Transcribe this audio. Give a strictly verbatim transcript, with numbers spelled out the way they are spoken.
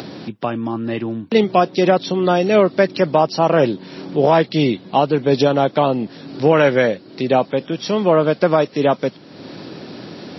պայմաններում։ Իմ պատկերացումն այն է, որ պետք է բացառել ուղղակի ադրբեջանական որևէ տիրապետություն, որովհետև այդ տիրապետությունը